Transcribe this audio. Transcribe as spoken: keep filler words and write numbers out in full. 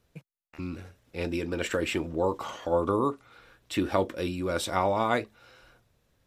and the administration work harder to help a U S ally.